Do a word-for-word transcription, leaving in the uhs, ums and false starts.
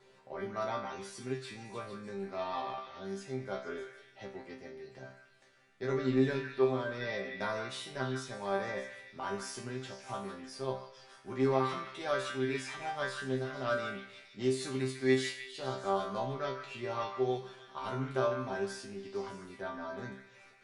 얼마나 말씀을 증거했는가 하는 생각을 해보게 됩니다. 여러분, 일 년 동안의 나의 신앙생활에 말씀을 접하면서 우리와 함께 하시고 우리 사랑하시는 하나님 예수 그리스도의 십자가 너무나 귀하고 아름다운 말씀이기도 합니다마는